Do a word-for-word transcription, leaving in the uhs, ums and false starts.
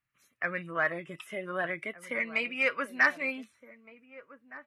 And when the letter gets here, the letter gets here, and maybe it was nothing. And maybe it was nothing.